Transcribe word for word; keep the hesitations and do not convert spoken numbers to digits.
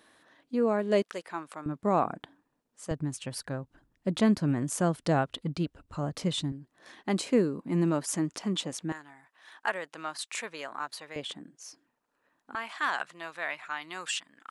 "You are lately come from abroad," said Mister Scrope, a gentleman self-dubbed a deep politician, and who, in the most sententious manner, uttered the most trivial observations. "I have no very high notion